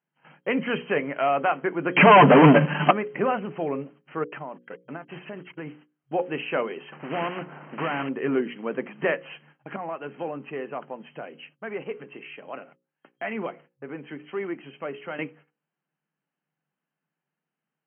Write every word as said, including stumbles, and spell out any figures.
Interesting, uh, that bit with the card though, wasn't it? I mean, who hasn't fallen for a card trick? And that's essentially what this show is. One grand illusion, where the cadets are kind of like those volunteers up on stage. Maybe a hypnotist show, I don't know. Anyway, they've been through three weeks of space training.